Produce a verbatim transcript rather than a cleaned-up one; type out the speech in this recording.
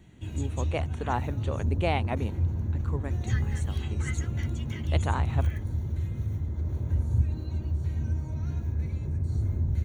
You forget that I have joined the gang. I mean, I corrected myself hastily. That I have